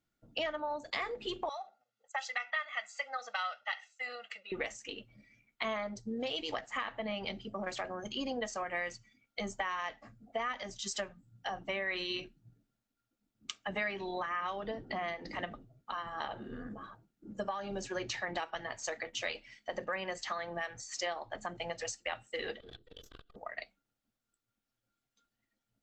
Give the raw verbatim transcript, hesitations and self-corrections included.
animals and people, especially back then, had signals about that food could be risky. And maybe what's happening in people who are struggling with eating disorders is that that is just a, a very, a very loud and kind of, um, the volume is really turned up on that circuitry, that the brain is telling them still that something is risky about food.